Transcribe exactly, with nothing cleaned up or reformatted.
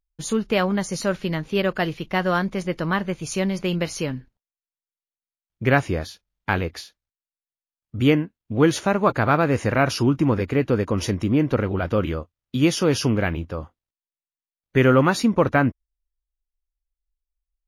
Consulte a un asesor financiero calificado antes de tomar decisiones de inversión. Gracias, Alex. Bien, Wells Fargo acababa de cerrar su último decreto de consentimiento regulatorio, y eso es un gran hito. Pero lo más importante